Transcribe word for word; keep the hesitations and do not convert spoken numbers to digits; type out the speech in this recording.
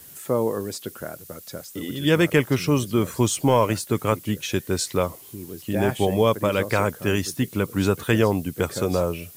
Il y avait quelque chose de faussement aristocratique chez Tesla, qui n'est pour moi pas la caractéristique la plus attrayante du personnage.